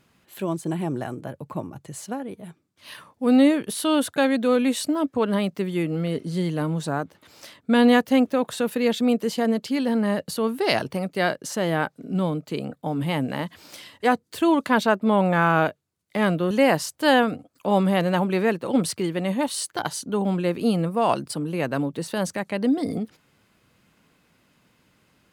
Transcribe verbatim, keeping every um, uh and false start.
från sina hemländer och komma till Sverige. Och nu så ska vi då lyssna på den här intervjun med Gila Mossad. Men jag tänkte också, för er som inte känner till henne så väl, tänkte jag säga någonting om henne. Jag tror kanske att många ändå läste om henne när hon blev väldigt omskriven i höstas, då hon blev invald som ledamot i Svenska Akademin.